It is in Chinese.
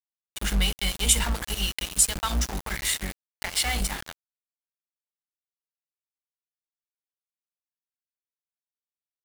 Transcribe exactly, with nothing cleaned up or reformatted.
就是没呃，也许他们可以给一些帮助或者是改善一下的。